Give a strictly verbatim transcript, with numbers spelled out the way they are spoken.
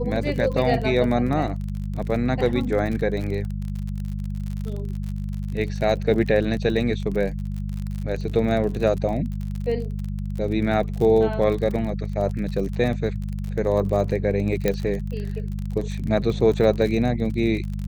मैं तो कहता हूँ कि अमन ना अपन ना कभी ज्वाइन करेंगे, एक साथ कभी टहलने चलेंगे सुबह। वैसे तो मैं उठ जाता हूँ, कभी मैं आपको कॉल करूँगा तो साथ में चलते हैं फिर फिर और बातें करेंगे कैसे कुछ। मैं तो सोच रहा था कि ना, क्योंकि